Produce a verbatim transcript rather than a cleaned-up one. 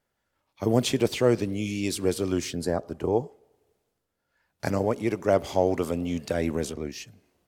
I want you to throw the New Year's resolutions out the door, and I want you to grab hold of a new day resolution.